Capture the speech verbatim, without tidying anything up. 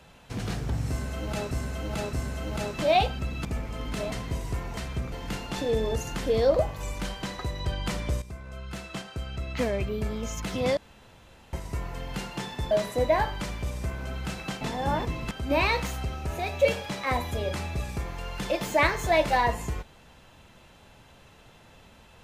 Okay. Okay. Two scoops. Thirty scoops. Close it up. Uh, next, citric acid. It sounds like us.